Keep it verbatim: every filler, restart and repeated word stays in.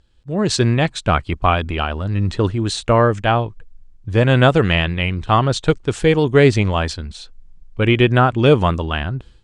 Morrison next occupied the island until he was starved out. Then another man named Thomas took the fatal grazing license, but he did not live on the land.